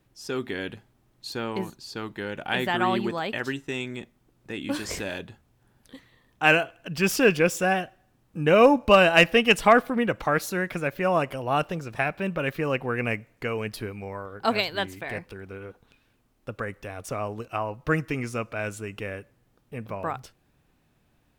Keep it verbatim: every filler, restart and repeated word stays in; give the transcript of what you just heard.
So good. So, is, so good. I agree with liked? everything that you just said. I don't, just to adjust that, no, but I think it's hard for me to parse through it because I feel like a lot of things have happened, but I feel like we're going to go into it more okay, as that's we fair. get through the the breakdown. So I'll I'll bring things up as they get involved. Brought.